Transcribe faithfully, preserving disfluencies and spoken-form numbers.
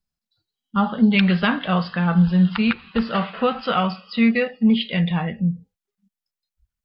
Auch in den Gesamtausgaben sind sie, bis auf kurze Auszüge, nicht enthalten.